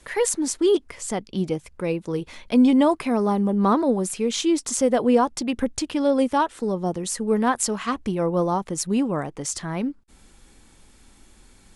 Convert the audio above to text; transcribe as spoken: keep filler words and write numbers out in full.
"Christmas week," said Edith gravely. "And you know, Caroline, when Mama was here, she used to say that we ought to be particularly thoughtful of others who were not so happy or well off as we were at this time."